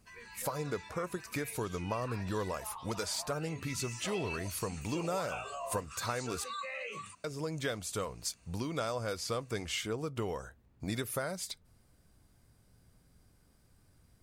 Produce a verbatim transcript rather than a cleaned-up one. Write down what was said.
Find the perfect gift for the mom in your life with a stunning piece of jewelry from Blue Nile. From timeless, dazzling gemstones, Blue Nile has something she'll adore. Need it fast?